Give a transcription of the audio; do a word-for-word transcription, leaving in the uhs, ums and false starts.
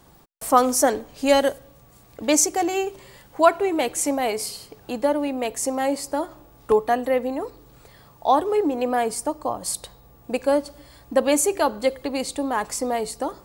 function here, basically what we maximize, either we maximize the total revenue or we minimize the cost, because the basic objective is to maximize the